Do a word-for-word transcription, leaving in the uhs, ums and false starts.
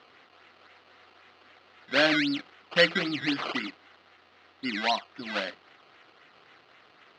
Then, taking his seat, he walked away.